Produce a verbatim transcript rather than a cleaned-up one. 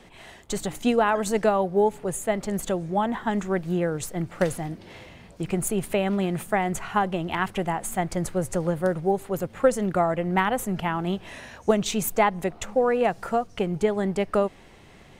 Just a few hours ago, Wolf was sentenced to one hundred years in prison. You can see family and friends hugging after that sentence was delivered. Wolf was a prison guard in Madison County when she stabbed Victoria Cook and Dylan Dicko.